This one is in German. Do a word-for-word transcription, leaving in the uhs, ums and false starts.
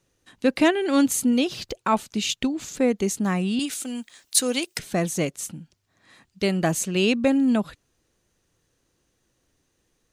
Wir können uns nicht auf die Stufe des Naiven zurückversetzen, denn das Leben noch